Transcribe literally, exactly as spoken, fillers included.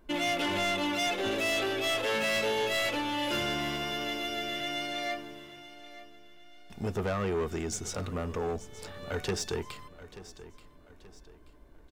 With the value of these, the sentimental, artistic, artistic, artistic.